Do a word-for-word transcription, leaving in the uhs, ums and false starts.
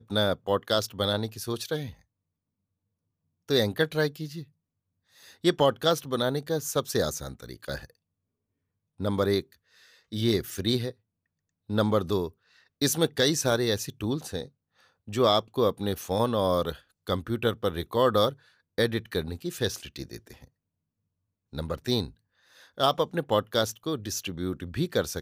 اپنا pod cost بنانے کی سوچ رہے ہیں تو اینکر ٹرائی کیجیے۔ یہ پوڈ کاسٹ بنانے کا سب سے آسان طریقہ ہے۔ نمبر ایک، یہ فری ہے۔ نمبر دو، اس میں کئی سارے ایسے ٹولز ہیں جو آپ کو اپنے فون اور کمپیوٹر پر ریکارڈ اور ایڈٹ کرنے کی فیسلٹی دیتے ہیں۔ نمبر تین، آپ اپنے پوڈ کاسٹ کو ڈسٹریبیوٹ بھی کر